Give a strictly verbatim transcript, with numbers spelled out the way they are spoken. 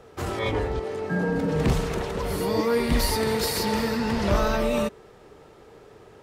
Voices in my